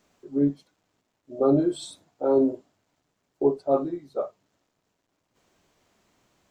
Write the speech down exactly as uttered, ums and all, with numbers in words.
It reached Manaus and Fortaleza.